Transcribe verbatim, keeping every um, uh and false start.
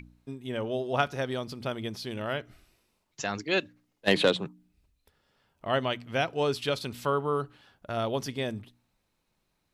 you know, we'll we'll have to have you on sometime again soon. All right. Sounds good. Thanks, Justin. All right, Mike. That was Justin Ferber. Uh, once again,